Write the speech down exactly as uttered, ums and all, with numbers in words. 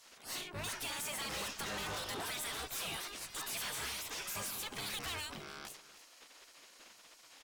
Mickey et ses amis t'emmènent dans de nouvelles aventures. Et tu vas voir, c'est super rigolo.